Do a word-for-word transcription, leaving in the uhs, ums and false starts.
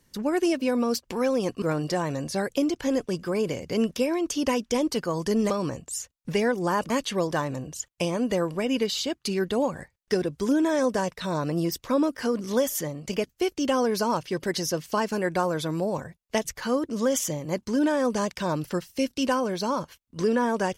Worthy of your most brilliant grown diamonds are independently graded and guaranteed identical to moments. They're lab natural diamonds, and they're ready to ship to your door. Go to Blue Nile dot com and use promo code LISTEN to get fifty dollars off your purchase of five hundred dollars or more. That's code LISTEN at Blue Nile dot com for fifty dollars off. Blue Nile dot